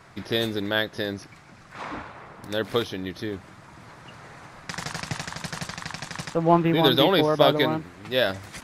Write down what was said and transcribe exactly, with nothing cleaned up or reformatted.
tens and Mac tens. And they're pushing you too. The one v one. Dude, there's only fucking, yeah.